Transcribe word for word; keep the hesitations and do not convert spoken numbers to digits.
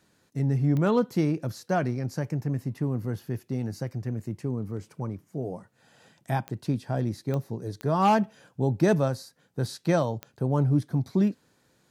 In the humility of study in Second Timothy two and verse fifteen and Second Timothy two and verse twenty-four, apt to teach, highly skillful, is God will give us the skill to one who's complete.